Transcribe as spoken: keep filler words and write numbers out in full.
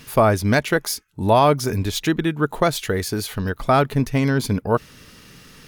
Files metrics, logs, and distributed request traces from your cloud containers and or